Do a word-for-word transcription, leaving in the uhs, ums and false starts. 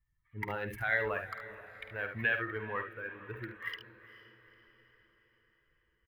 in my entire life, and I've never been more excited. This is